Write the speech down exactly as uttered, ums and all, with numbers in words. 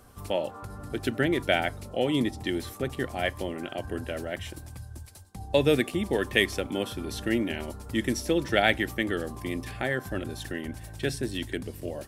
fault, but to bring it back, all you need to do is flick your iPhone in an upward direction. Although the keyboard takes up most of the screen now, you can still drag your finger over the entire front of the screen just as you could before.